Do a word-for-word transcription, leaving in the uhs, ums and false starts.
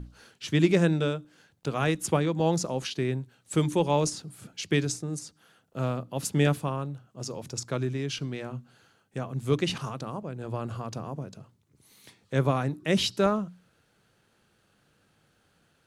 Schwierige Hände, drei, zwei Uhr morgens aufstehen, fünf Uhr raus spätestens äh, aufs Meer fahren, also auf das Galiläische Meer. Ja, und wirklich hart arbeiten. Er war ein harter Arbeiter. Er war ein echter